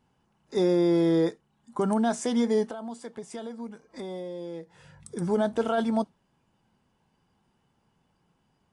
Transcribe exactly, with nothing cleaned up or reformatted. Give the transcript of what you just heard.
eh, con una serie de tramos especiales dur- eh, durante el rally motor.